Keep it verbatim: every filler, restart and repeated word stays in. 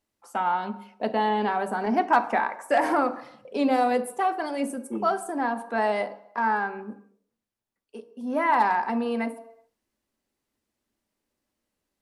song, but then I was on a hip hop track. So, you know, it's definitely, so it's mm. close enough, but um, yeah, I mean, I